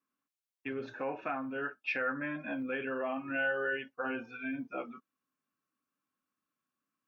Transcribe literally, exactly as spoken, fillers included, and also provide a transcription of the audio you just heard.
He was co-founder, chairman and later honorary president of the